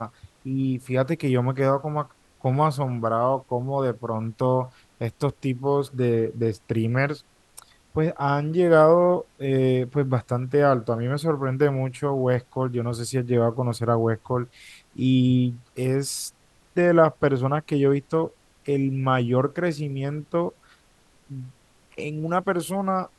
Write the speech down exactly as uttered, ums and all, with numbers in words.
Y fíjate que yo me quedo como, como asombrado como de pronto estos tipos de, de streamers pues han llegado eh, pues bastante alto. A mí me sorprende mucho Westcol. Yo no sé si has llegado a conocer a Westcol y es de las personas que yo he visto el mayor crecimiento en una persona